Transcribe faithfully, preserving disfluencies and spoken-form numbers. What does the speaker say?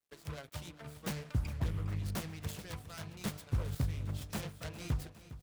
It's where I keep it, friend. Memories give me the strength I need to proceed. Strength I need to be.